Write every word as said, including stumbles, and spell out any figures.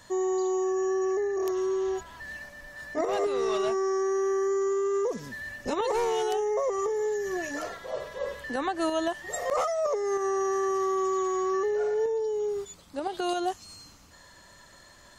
Gomagula. Gomagula. Gomagula. Gomagula.